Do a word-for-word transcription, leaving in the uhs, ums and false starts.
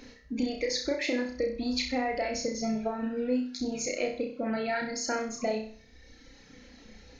The description of the beach paradises in Valmiki's epic Ramayana sounds like